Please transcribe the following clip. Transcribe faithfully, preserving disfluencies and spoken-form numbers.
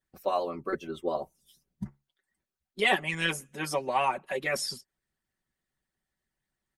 following Bridget as well. Yeah, I mean, there's there's a lot. I guess